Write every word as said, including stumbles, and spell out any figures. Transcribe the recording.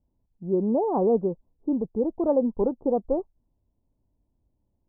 என்ன அழகு இந்த திருக்குறளின் பொருட்சிறப்பு!